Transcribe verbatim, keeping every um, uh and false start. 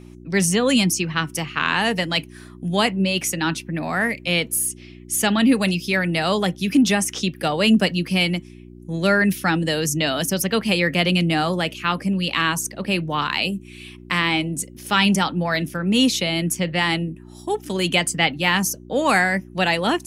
resilience you have to have. And like, what makes an entrepreneur? It's someone who, when you hear a no, like you can just keep going, but you can learn from those no's. So it's like, okay, you're getting a no. Like, how can we ask, okay, why? And find out more information to then hopefully get to that yes. Or what I love